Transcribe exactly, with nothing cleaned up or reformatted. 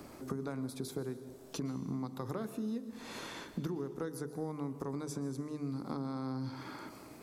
відповідальності у сфері кінематографії. Друге, проект закону про внесення змін